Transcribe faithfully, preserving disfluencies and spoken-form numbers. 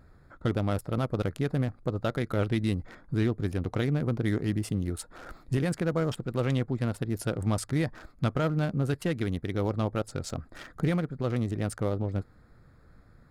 когда моя страна под ракетами, под атакой каждый день, заявил президент Украины в интервью эй би си News. Зеленский добавил, что предложение Путина встретиться в Москве направлено на затягивание переговорного процесса. Кремль предложение Зеленского, возможно,